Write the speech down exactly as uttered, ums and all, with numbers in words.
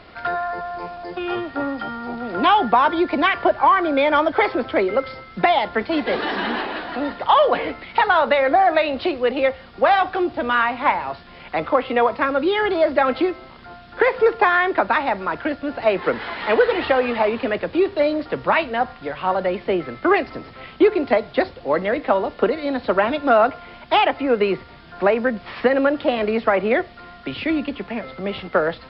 Mm-hmm. No, Bobby, you cannot put army men on the Christmas tree. It looks bad for T V. Oh, hello there, Lurleen Cheatwood here. Welcome to my house. And, of course, you know what time of year it is, don't you? Christmas time, because I have my Christmas apron. And we're going to show you how you can make a few things to brighten up your holiday season. For instance, you can take just ordinary cola, put it in a ceramic mug, add a few of these flavored cinnamon candies right here. Be sure you get your parents' permission first.